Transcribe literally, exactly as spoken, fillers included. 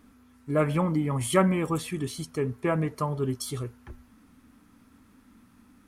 L'avion n'ayant jamais reçu de système permettant de les tirer.